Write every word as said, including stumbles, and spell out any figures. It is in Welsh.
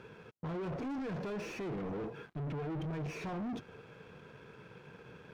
Mae adroddiadau lleol yn dweud mai llond